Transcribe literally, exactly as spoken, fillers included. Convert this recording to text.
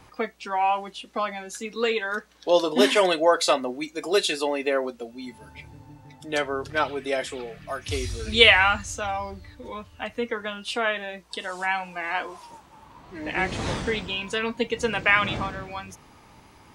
quick draw, which you're probably going to see later. Well, the glitch only works on the Wii. The glitch is only there with the Wii version. Never, not with the actual arcade version. Yeah, so well, I think we're going to try to get around that with mm-hmm. the actual free games. I don't think it's in the Bounty Hunter ones.